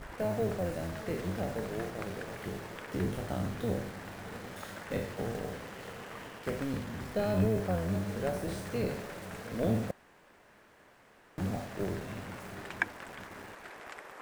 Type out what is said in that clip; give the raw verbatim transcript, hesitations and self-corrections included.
歌ボーカルじゃなくて歌とボーカルだけっていうパターンと、えっと逆にギターボーカルにプラスしてモンターが多いね。